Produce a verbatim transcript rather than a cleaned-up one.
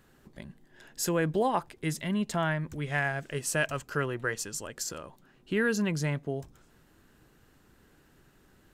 So a block is any time we have a set of curly braces like so. Here is an example